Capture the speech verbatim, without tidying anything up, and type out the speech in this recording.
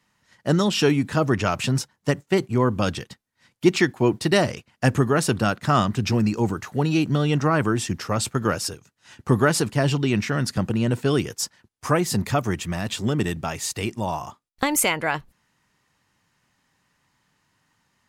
And they'll show you coverage options that fit your budget. Get your quote today at Progressive dot com to join the over twenty-eight million drivers who trust Progressive. Progressive Casualty Insurance Company and Affiliates. Price and coverage match limited by state law. I'm Sandra.